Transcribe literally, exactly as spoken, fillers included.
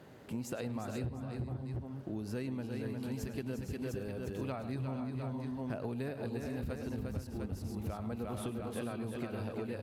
كنيسة قايمة عليهم، وزي ما الكنيسة كده بتقول عليهم هؤلاء الذين فتنوا المسكون في أعمال الرسل، بتقول عليهم كده هؤلاء